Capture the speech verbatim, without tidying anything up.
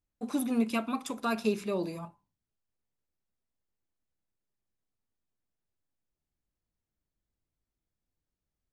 dokuz günlük yapmak çok daha keyifli oluyor.